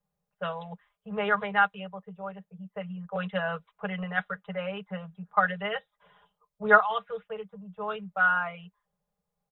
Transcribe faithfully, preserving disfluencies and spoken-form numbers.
So he may or may not be able to join us, but he said he's going to put in an effort today to be part of this. We are also slated to be joined by